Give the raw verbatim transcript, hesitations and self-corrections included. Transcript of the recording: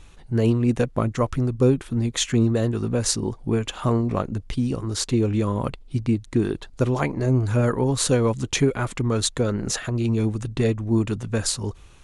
namely that by dropping the boat from the extreme end of the vessel, where it hung like the pea on the steel yard, he did good. The lightening her also of the two aftermost guns hanging over the dead wood of the vessel,